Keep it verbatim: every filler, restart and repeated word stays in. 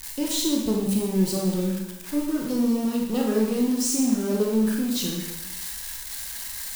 If she had been a few years older, Herbert Linley might never again have seen her a living creature.